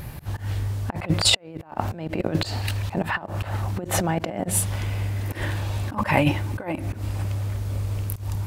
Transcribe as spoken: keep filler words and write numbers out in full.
I could show you that. Maybe it would kind of help with some ideas. Okay, great.